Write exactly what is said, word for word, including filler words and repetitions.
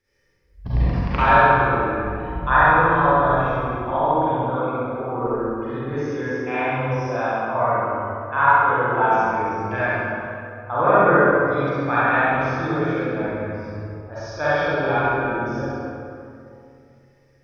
I agree. I will help actually all be looking forward to this year's annual staff party after last year's event. However, due to financial stewardship mechanism, especially after the recent